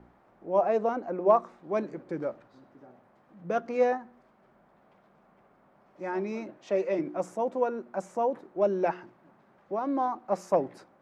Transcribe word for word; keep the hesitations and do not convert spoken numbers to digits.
وأيضا الوقف والابتداء. بقي يعني شيئين، الصوت والصوت واللحن. وأما الصوت